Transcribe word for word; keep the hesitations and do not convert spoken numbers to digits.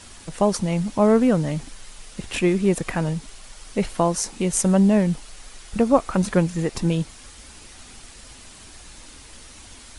A false name or a real name? If true, he is a canon. If false, he is some unknown. But of what consequence is it to me?